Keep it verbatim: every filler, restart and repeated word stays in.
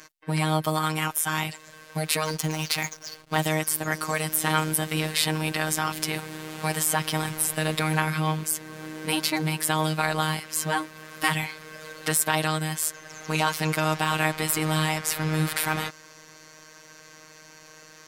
We all belong outside. We're drawn to nature, whether it's the recorded sounds of the ocean we doze off to, or the succulents that adorn our homes. Nature makes all of our lives, well, better. Despite all this, we often go about our busy lives removed from it.